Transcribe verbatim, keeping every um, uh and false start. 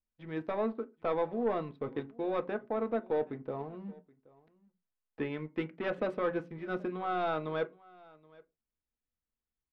mesmo tava, tava voando, só que ele ficou até fora da Copa, então tem, tem que ter essa sorte assim de nascer numa, numa época